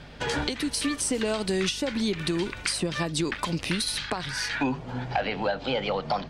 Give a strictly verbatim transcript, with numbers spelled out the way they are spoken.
Et tout de suite, c'est l'heure de Chablis Hebdo sur Radio Campus Paris. Où avez-vous appris à dire autant de